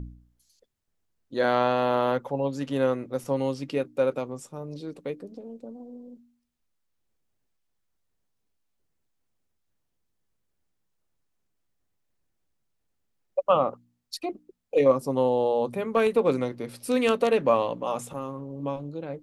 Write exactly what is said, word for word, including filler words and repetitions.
いやー、この時期なんだ、その時期やったら多分さんじゅうとかいくんじゃないかな。まあ、チケットはその、転売とかじゃなくて、普通に当たれば、まあさんまんぐらい。